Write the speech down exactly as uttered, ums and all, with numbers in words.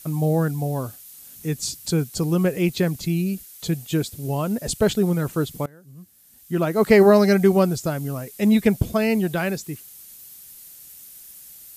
more and more. It's to, to limit H M T to just one, especially when they're a first player. Mm-hmm. You're like, okay, we're only going to do one this time. You're like, and you can plan your dynasty.